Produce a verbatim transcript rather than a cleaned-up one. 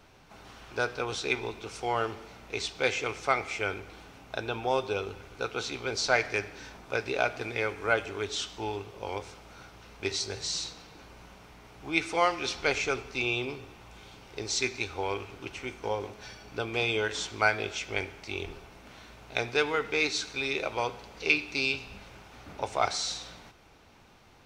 that I was able to form a special function and a model that was even cited by the Ateneo Graduate School of Business. We formed a special team in City Hall, which we call the Mayor's Management Team. And there were basically about eighty of us.